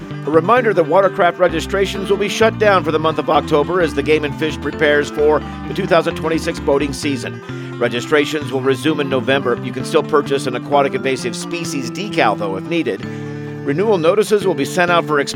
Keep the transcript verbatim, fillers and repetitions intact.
A reminder that watercraft registrations will be shut down for the month of October as the Game and Fish prepares for the two thousand twenty-six boating season. Registrations will resume in November. You can still purchase an aquatic invasive species decal, though, if needed. Renewal notices will be sent out for